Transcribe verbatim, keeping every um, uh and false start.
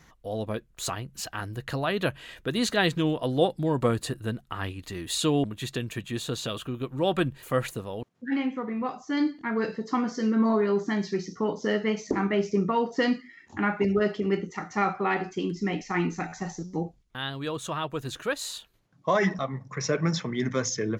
all about science and the Collider. But these guys know a lot more about it than I do. So we'll just introduce ourselves. We've got Robin, first of all. My name's Robin Watson. I work for Thomason Memorial Sensory Support Service. I'm based in Bolton, and I've been working with the Tactile Collider team to make science accessible. And we also have with us Chris. Hi, I'm Chris Edmonds from University of